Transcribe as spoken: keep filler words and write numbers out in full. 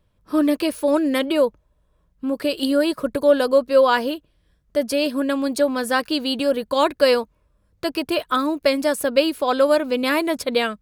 हुन खे फ़ोनु न ॾियो। मूंखे इहो ई खुटिको लॻो पियो आहे त जे हुन मुंहिंजो मज़ाक़ी वीडियो रिकार्ड कयो, त किथे आउं पंहिंजा सभई फॉलोवर विञाए न छॾियां।